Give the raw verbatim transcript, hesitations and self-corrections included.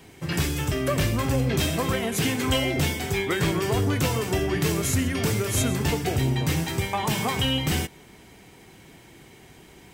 Roll, Redskin roll. We're gonna rock, we're gonna roll. We're gonna see you in the Super Bowl. Uh-huh.